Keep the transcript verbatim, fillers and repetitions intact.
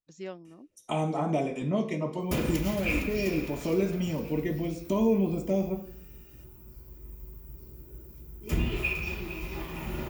versión, ¿no? And, ándale, ¿no? Que no podemos decir, no, es que el pozole es mío, porque pues todos los estados...